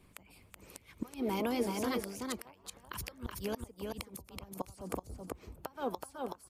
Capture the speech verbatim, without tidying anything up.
Moje jméno je Zuzana Krajčíková a v tomhle díle si povídám o sobě. Pavel Vosel